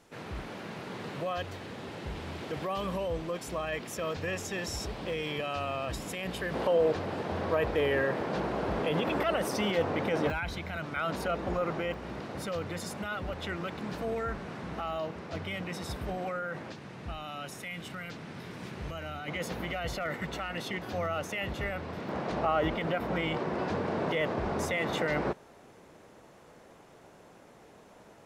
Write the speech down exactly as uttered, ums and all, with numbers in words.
what the wrong hole looks like. So this is a uh, sand shrimp hole right there, and you can kind of see it because it actually kind of mounts up a little bit. So this is not what you're looking for. Uh, again, this is for uh, sand shrimp, but uh, I guess if you guys are trying to shoot for uh, sand shrimp, uh, you can definitely get sand shrimp.